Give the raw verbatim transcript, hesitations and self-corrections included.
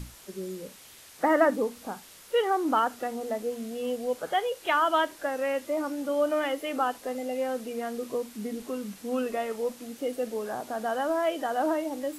ये पहला जोक था। फिर हम बात करने लगे, ये वो पता नहीं क्या बात कर रहे थे, हम दोनों ऐसे ही बात करने लगे और दिव्यांगु को बिल्कुल भूल गए। वो पीछे से बोल रहा था, दादा भाई दादा भाई। हमने